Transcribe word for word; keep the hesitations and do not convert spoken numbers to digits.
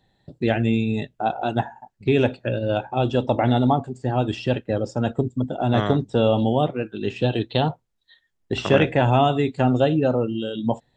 يعني انا احكي لك حاجه. طبعا انا ما كنت في هذه الشركه، بس انا كنت مت... انا اه. كنت مورد للشركه. تمام. الشركه هذه كان غير المفروض